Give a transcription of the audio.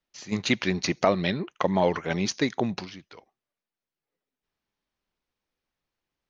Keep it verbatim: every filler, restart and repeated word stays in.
Distingí principalment com a organista i compositor.